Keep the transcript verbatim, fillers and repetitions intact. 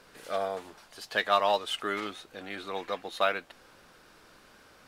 um, just take out all the screws and use a little double-sided